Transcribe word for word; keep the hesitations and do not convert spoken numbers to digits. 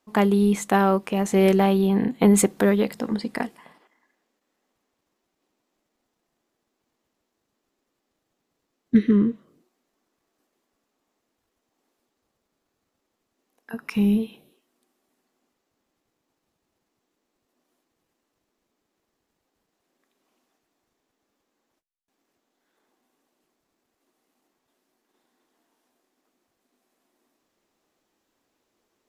vocalista o qué hace él ahí en, en ese proyecto musical. Ujú. Ok.